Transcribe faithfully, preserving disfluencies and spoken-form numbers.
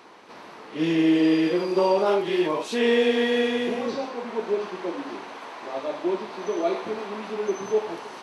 이름도 남김없이 무엇이 합법이고 무엇이 불법이지. 나가 무엇이 지금 와이프는 이미지를 높이고